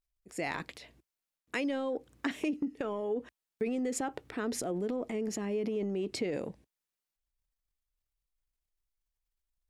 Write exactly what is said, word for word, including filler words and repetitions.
exact. I know, I know, bringing this up prompts a little anxiety in me too.